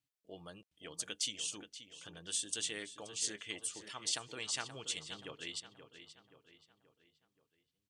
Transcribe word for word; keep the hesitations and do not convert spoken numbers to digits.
我们有这个技术，可能就是这些公司可以出他们相对一下目前已经有的一些。